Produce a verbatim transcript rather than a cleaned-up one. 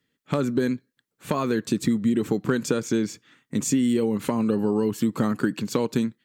husband, father to two beautiful princesses, and C E O and founder of Orosu Concrete Consulting.